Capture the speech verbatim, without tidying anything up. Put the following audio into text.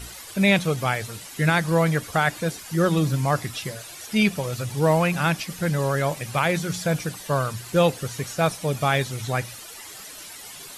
Financial advisors, if you're not growing your practice, you're losing market share. Stifel is a growing, entrepreneurial, advisor-centric firm built for successful advisors like